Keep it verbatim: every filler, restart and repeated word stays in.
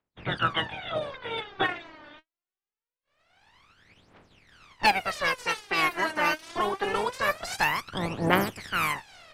Kagagaling ko. Hebben we zo'n verder dat grote noodzaak bestaat om na te gaan